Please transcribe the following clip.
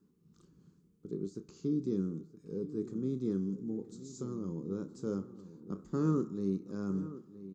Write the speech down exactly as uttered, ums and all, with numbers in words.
But it was the comedian, uh, the comedian Mort Sahl that uh, apparently um,